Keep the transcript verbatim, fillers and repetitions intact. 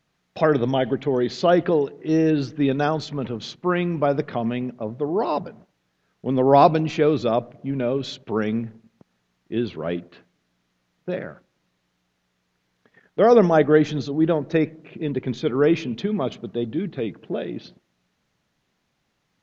Part of the migratory cycle is the announcement of spring by the coming of the robin. When the robin shows up, you know spring is right there. There are other migrations that we don't take into consideration too much, but they do take place.